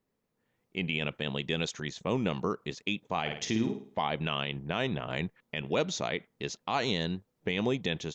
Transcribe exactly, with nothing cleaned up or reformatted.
Indiana Family Dentistry's phone number is eight five two, five nine nine nine and website is I N family dentist